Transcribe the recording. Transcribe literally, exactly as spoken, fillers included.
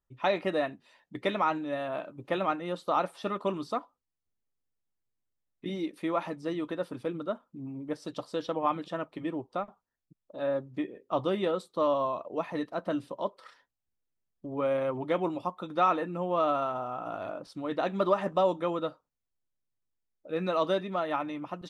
حاجه كده يعني. بيتكلم عن بيتكلم عن ايه يا اسطى؟ عارف شيرلوك هولمز صح؟ في في واحد زيه كده في الفيلم ده، مجسد شخصيه شبهه، عامل شنب كبير وبتاع. آه، ب- قضيه يا اسطى، واحد اتقتل في قطر، و- وجابوا المحقق ده على ان هو اسمه ايه ده، اجمد واحد بقى والجو ده. لان القضيه دي ما يعني ما حدش